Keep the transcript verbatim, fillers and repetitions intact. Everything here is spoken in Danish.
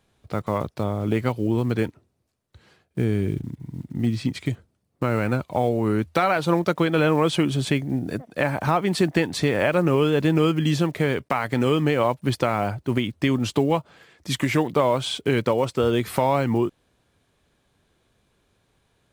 der, går, der ligger roder med den øh, medicinske marihuana. Og øh, der er der altså nogen, der går ind og laver en undersøgelse og siger, er, har vi en tendens til, er der noget, er det noget, vi ligesom kan bakke noget med op, hvis der er, du ved, det er jo den store diskussion, der også øh, der er stadigvæk for og imod.